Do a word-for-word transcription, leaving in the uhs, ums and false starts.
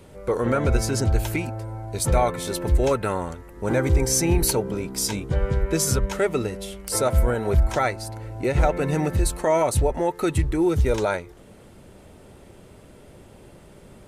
But remember, this isn't defeat. It's darkest just before dawn, when everything seems so bleak. See, this is a privilege, suffering with Christ. You're helping him with his cross. What more could you do with your life?